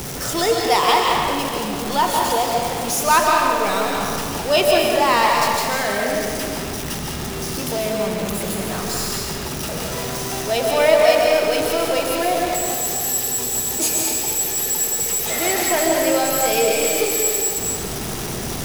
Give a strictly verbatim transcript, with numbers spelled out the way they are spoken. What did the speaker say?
click that, and you can left click, you slap it on the ground, wait for that to turn. Keep laying on the mouse. Wait for it, wait for it, wait for it, wait for it. This is a new update.